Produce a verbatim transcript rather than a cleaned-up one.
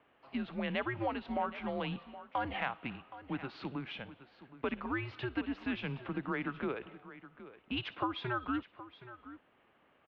is when everyone is marginally unhappy with a solution, but agrees to the decision for the greater good. Each person or group